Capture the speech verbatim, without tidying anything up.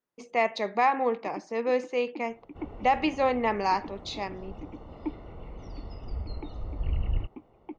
Eszter csak bámulta a szövőszéket, de bizony nem látott semmit.